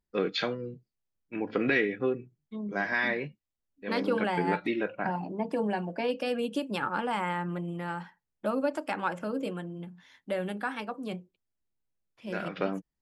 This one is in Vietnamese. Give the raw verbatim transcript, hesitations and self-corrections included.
ở trong một vấn đề hơn Ừ. là hai ấy, để mà Nói mình chung cần phải là lật đi lật ờ, lại. nói chung là một cái cái bí kíp nhỏ là mình ờ, đối với tất cả mọi thứ thì mình đều nên có hai góc nhìn thì thì Dạ vâng.